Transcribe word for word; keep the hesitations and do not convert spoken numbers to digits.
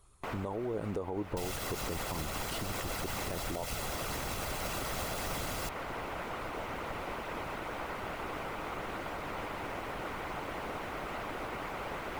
Nowhere in the whole boat could they find the key to the padlock.